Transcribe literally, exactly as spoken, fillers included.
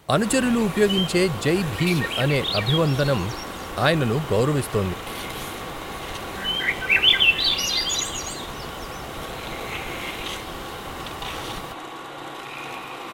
అనుచరులు ఉపయోగించే జై భీమ్ అనే అభివందనం ఆయనను గౌరవిస్తోంది.